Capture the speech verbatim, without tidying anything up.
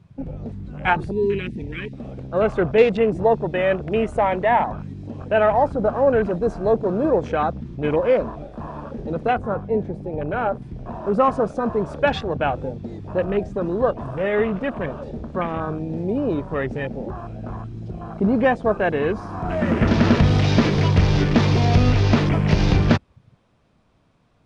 Absolutely nothing, right? Unless they're Beijing's local band, Mi San Dao, that are also the owners of this local noodle shop, Noodle Inn. And if that's not interesting enough, there's also something special about them that makes them look very different from me, for example. Can you guess what that is?